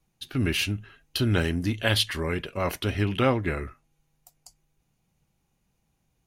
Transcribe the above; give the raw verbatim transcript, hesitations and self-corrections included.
permission to name the asteroid after Hidalgo.